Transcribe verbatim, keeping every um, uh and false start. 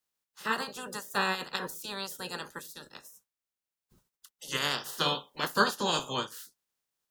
How did you decide I'm seriously going to pursue this? Yeah, so my first thought was